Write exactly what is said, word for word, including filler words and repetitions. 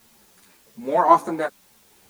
More often than